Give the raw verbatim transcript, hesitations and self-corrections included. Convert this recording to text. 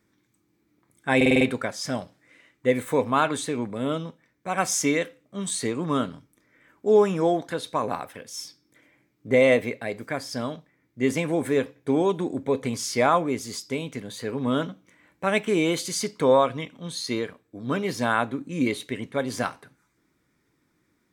A educação deve formar o ser humano para ser um ser humano. Ou, em outras palavras, deve a educação desenvolver todo o potencial existente no ser humano para que este se torne um ser humanizado e espiritualizado.